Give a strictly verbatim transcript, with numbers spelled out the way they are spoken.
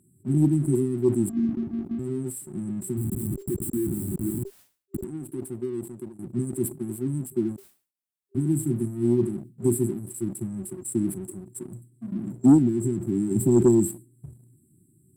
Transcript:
needing to have with these players and some of the players. I ask that you really think about not just business, but what is the value that this is actually trying to achieve in culture? Mm-hmm. You mentioned it, I think there's